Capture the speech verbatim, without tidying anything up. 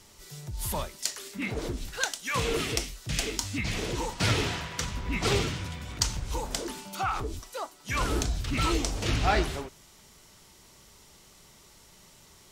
Fight. Yo. Ay,